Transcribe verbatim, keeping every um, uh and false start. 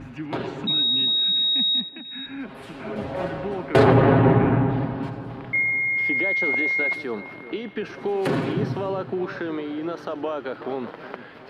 Издеваешься над ней. Фигачат здесь на всем. И пешком, и с волокушами, и на собаках. Вон